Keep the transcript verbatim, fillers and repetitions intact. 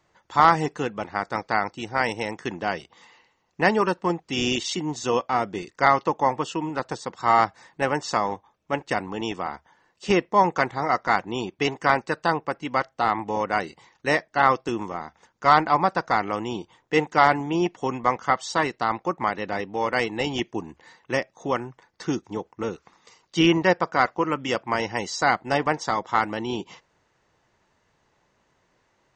พาให้เกิดปัญหาต่างๆที่ร้ายแรงขึ้นได้นายกรัฐมนตรีชินโซอาเบะกล่าวต่อกองประชุมรัฐสภาในวันเสาร์วันจันทร์มื้อนี้ว่าเขตป้องกันทางอากาศนี้เป็นการจัดตั้งปฏิบัติตามบ่ได้และกล่าวตื่มว่าการเอามาตรการเหล่านี้เป็นการมีผลบังคับใช้ตามกฎหมายใดๆบ่ได้ในญี่ปุ่นและควรถูกยกเลิกจีนได้ประกาศกฎระเบียบใหม่ให้ทราบในวันเสาร์ผ่านมานี้